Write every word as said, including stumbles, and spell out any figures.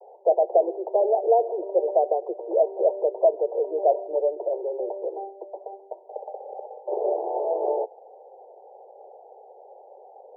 Dapatkan lebih banyak lagi cerita bagus di s d f dot com dot e u garis miring Indonesia.